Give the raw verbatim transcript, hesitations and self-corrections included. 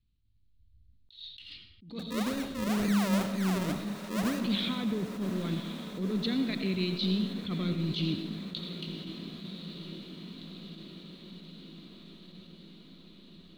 goɗɗo be korwal jogi ha dow korwal oɗo janga ɗereji habaruji.